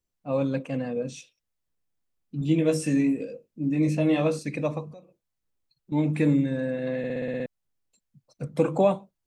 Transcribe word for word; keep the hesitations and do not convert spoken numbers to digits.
اقول لك انا يا باشا. اديني بس اديني ثانية بس كده افكر. ممكن آه، التركوة.